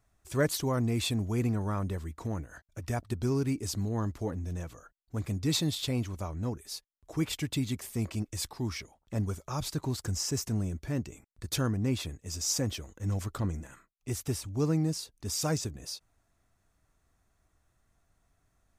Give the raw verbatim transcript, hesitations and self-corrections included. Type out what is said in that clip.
Threats to our nation waiting around every corner. Adaptability is more important than ever. When conditions change without notice, quick strategic thinking is crucial. And with obstacles consistently impending, determination is essential in overcoming them. It's this willingness, decisiveness,